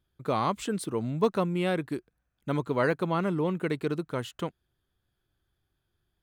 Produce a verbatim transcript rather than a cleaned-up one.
நமக்கு ஆப்ஷன்ஸ் ரொம்ப கம்மியா இருக்கு, நமக்கு வழக்கமான லோன் கிடைக்கிறது கஷ்டம்.